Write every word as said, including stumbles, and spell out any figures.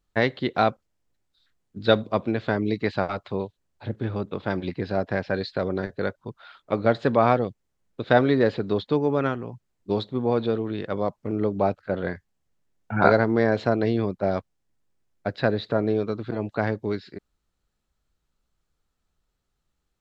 है कि आप जब अपने फैमिली के साथ हो, घर पे हो तो फैमिली के साथ ऐसा रिश्ता बना के रखो, और घर से बाहर हो तो फैमिली जैसे दोस्तों को बना लो। दोस्त भी बहुत जरूरी है। अब अपन लोग बात कर रहे हैं, हाँ। अगर हमें ऐसा नहीं होता, अच्छा रिश्ता नहीं होता, तो फिर हम काहे को इस